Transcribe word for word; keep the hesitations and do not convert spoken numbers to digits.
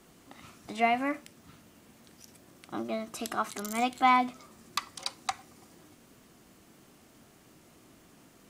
the driver. I'm going to take off the medic bag.